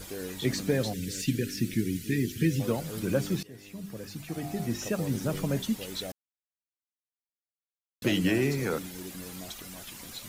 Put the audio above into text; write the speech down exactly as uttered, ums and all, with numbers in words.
expert en cybersécurité et président de l'Association pour la sécurité des services informatiques. Payé,